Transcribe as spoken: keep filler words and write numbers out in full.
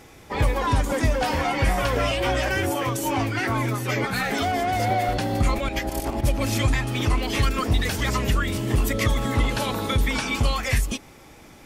Come on, pop a shot at me, I'm a hard not need to get hungry. To kill you, need half of a V E R S E.